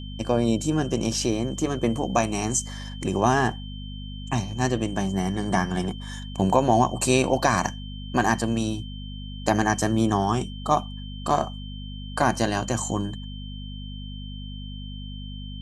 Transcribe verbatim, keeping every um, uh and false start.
ในกรณีที่มันเป็น exchange ที่มันเป็นพวก Binance หรือว่าไอ้น่าจะเป็น Binance ดังๆอะไรเนี่ยผมก็มองว่าโอเคโอกาสอ่ะมันอาจจะมีแต่มันอาจจะมีน้อยก็ก็ก็อาจจะแล้วแต่คน